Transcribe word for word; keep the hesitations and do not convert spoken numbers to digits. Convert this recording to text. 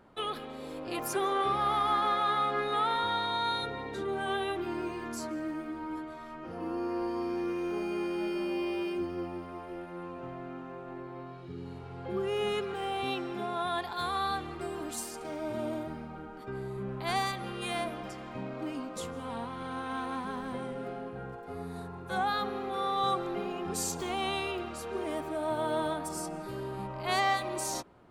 It's a long, long journey to here. We may not understand, and yet we try. The morning stays with us, and